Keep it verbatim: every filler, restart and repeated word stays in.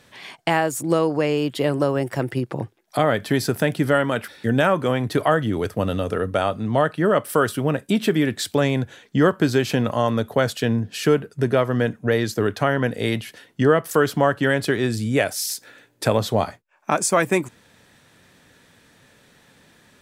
as low-wage and low-income people. All right, Teresa, thank you very much. You're now going to argue with one another about, and Mark, you're up first. We want to, each of you to explain your position on the question, should the government raise the retirement age? You're up first, Mark. Your answer is yes. Tell us why. Uh, so I think